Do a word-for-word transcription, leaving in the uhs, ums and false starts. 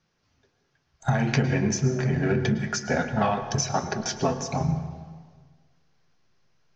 Heike Wenzel gehört dem Expertenrat des Handelsblatts an.